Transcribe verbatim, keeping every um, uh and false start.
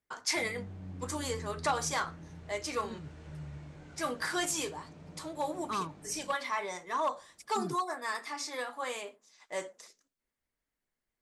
啊，趁人不注意的时候照相，呃，这种、嗯、这种科技吧，通过物品仔细观察人，嗯、然后更多的呢，它是会呃